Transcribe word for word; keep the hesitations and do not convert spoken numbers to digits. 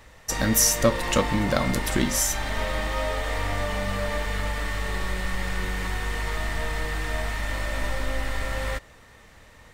and stopped chopping down the trees.